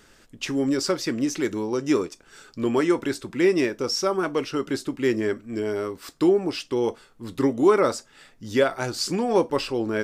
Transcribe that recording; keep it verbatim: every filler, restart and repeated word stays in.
чего мне совсем не следовало делать. Но мое преступление, это самое большое преступление в том, что в другой раз я снова пошел на